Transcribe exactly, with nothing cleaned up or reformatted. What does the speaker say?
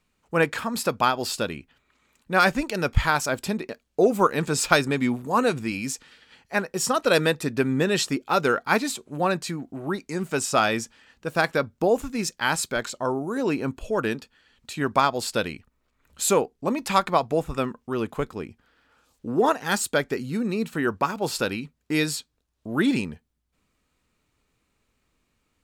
when it comes to Bible study. Now, I think in the past, I've tended to overemphasize maybe one of these, and it's not that I meant to diminish the other. I just wanted to re-emphasize the fact that both of these aspects are really important to your Bible study. So let me talk about both of them really quickly. One aspect that you need for your Bible study is reading.